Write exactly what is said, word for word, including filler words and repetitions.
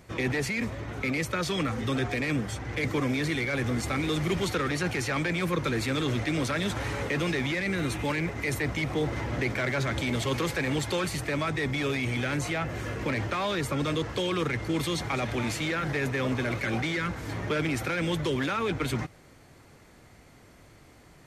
Es decir, en esta zona donde tenemos economías ilegales, donde están los grupos terroristas que se han venido fortaleciendo en los últimos años, es donde vienen y nos ponen este tipo de cargas aquí. Nosotros tenemos todo el sistema de biovigilancia conectado y estamos dando todos los recursos a la policía desde donde la alcaldía puede administrar. Hemos doblado el presupuesto.